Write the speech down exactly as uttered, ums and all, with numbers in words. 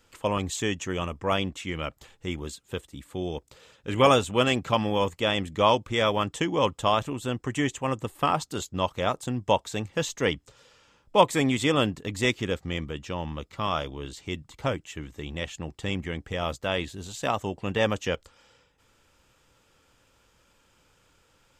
following surgery on a brain tumour. He was fifty-four. As well as winning Commonwealth Games gold, Pierre won two world titles and produced one of the fastest knockouts in boxing history. Boxing New Zealand executive member John Mackay was head coach of the national team during Pierre's days as a South Auckland amateur.